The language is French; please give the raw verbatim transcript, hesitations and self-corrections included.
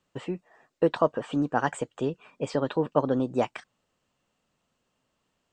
refus, Eutrope finit par accepter et se retrouve ordonné diacre.